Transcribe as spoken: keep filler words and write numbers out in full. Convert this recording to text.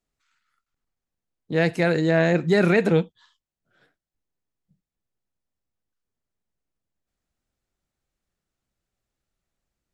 Ya es que ya, es- ya es retro.